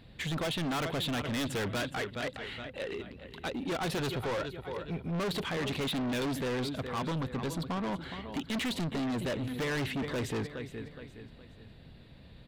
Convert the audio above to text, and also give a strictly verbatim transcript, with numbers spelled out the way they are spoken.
Interesting question. Not a question I can answer, but I, I, I, I, you know, I've said this before. Most of higher education knows there's a problem with the business model. The interesting thing is that very few places